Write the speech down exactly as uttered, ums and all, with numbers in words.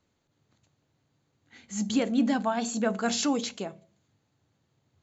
сбер не давай себя в горшочке